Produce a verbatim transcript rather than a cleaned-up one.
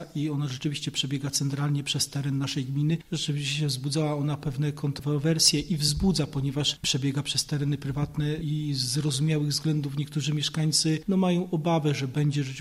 i ona rzeczywiście przebiega centralnie przez teren naszej gminy. Rzeczywiście wzbudzała ona pewne kontrowersje i wzbudza, ponieważ przebiega przez tereny prywatne i z zrozumiałych względów niektórzy mieszkańcy no, mają obawę, że będzie rzeczywiście